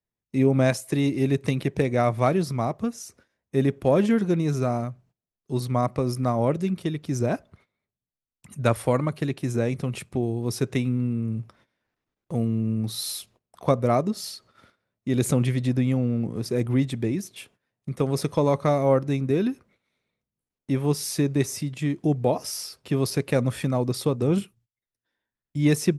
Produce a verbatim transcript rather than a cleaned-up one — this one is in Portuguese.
E o mestre, ele tem que pegar vários mapas, ele pode organizar os mapas na ordem que ele quiser, da forma que ele quiser. Então, tipo, você tem uns quadrados, e eles são divididos em um... é grid-based. Então você coloca a ordem dele, e você decide o boss que você quer no final da sua dungeon. E esse